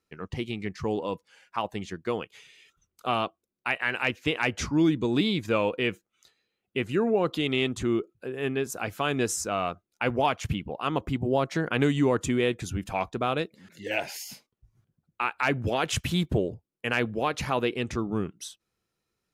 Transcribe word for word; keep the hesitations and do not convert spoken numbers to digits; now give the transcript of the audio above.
or taking control of how things are going. Uh, I and I think I truly believe though, if if you're walking into, and this, I find this, uh, I watch people. I'm a people watcher. I know you are too, Ed, because we've talked about it. Yes. I, I watch people and I watch how they enter rooms.